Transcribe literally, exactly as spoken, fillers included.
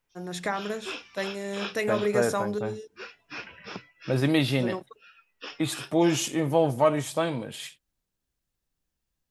nas câmaras, tem, tem a obrigação tem, tem, de... Tem. Mas imagina, de não... isto depois envolve vários temas.